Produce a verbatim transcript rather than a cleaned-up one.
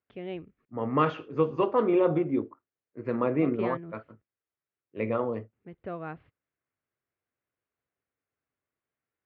מכירים. ממש, זאת, זאת המילה בדיוק. זה מדהים, לא רק ככה. לגמרי. מטורף.